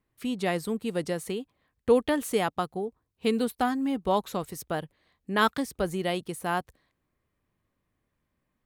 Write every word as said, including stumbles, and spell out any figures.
فی جائزوں کی وجہ سے ٹوٹل سیاپا کو ہندوستان میں باکس آفس پر ناقص پذیرائی کے ساتھ